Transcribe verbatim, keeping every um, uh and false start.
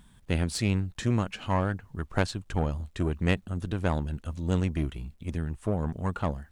They have seen too much hard, repressive toil to admit of the development of lily beauty, either in form or color.